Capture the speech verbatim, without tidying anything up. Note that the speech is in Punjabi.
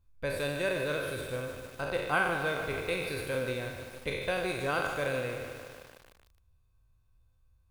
ਪੈਸੇਂਜਰ ਰਿਜ਼ਰਵ ਸਿਸਟਮ ਅਤੇ ਅਣਰਿਜ਼ਰਵਡ ਟਿਕਟਿੰਗ ਸਿਸਟਮ ਦੀਆਂ ਟਿਕਟਾਂ ਦੀ ਜਾਂਚ ਕਰਨ ਲਈ